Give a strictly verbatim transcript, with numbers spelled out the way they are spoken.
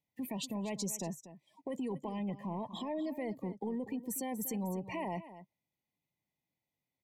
Professional Register. Whether you're buying a car, hiring a vehicle, or looking for servicing or repair,